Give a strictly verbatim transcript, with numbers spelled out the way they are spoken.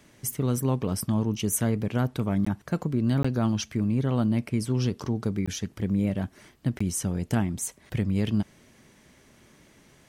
koristila zloglasno oruđe sajber ratovanja kako bi nelegalno špijunirala neke iz užeg kruga bivšeg premijera, napisao je Times. Premijer